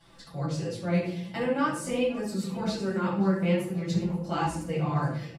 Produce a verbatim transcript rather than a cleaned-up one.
courses, right? And I'm not saying that those courses are not more advanced than your typical classes, they are.